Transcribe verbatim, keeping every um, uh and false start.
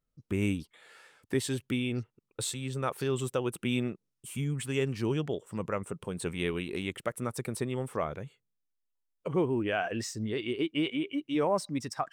B, this has been a season that feels as though it's been hugely enjoyable from a Brentford point of view. Are you expecting that to continue on Friday? Oh, yeah. Listen, you, you, you, you asked me to touch